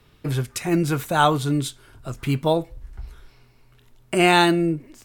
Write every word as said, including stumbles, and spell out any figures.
of tens of thousands of people. And